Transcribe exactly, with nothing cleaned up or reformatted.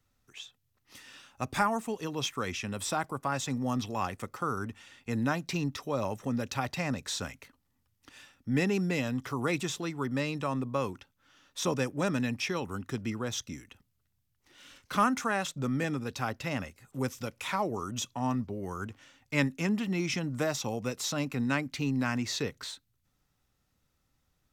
A powerful illustration of sacrificing one's life occurred in nineteen twelve when the Titanic sank. Many men courageously remained on the boat so that women and children could be rescued. Contrast the men of the Titanic with the cowards on board an Indonesian vessel that sank in nineteen ninety-six.